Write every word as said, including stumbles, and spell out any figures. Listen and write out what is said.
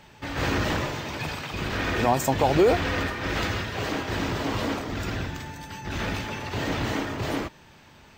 Il en reste encore deux.